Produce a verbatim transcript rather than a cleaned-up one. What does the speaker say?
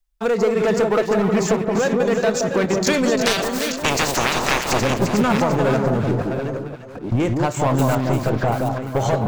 Average agriculture production increased from twelve million tons to twenty-three million tons in just two years. कितना formula लगा ये था स्वामीनाथन का बहुत